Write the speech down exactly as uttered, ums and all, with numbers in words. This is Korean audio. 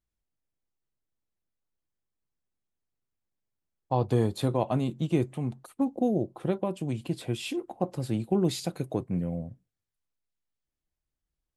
아, 네. 제가, 아니, 이게 좀 크고, 그래가지고 이게 제일 쉬울 것 같아서 이걸로 시작했거든요.